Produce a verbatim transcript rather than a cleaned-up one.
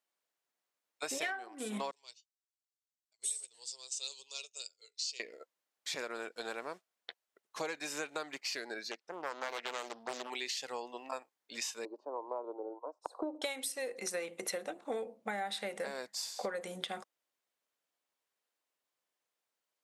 Da sevmiyor musun? Yani. Normal. Bilemedim, o zaman sana bunları da şey şeyler öner- öneremem. Kore dizilerinden bir kişi önerecektim de onlar da genelde bölümlü işler olduğundan listede geçen, onlar da önerilmez. Squid Games'i izleyip bitirdim. O bayağı şeydi. Evet. Kore deyince.